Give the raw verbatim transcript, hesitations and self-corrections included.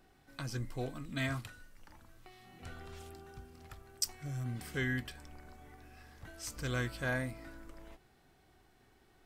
as important now. Um, food, still okay.